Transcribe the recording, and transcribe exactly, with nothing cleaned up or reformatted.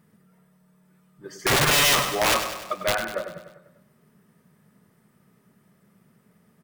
The cinema was abandoned.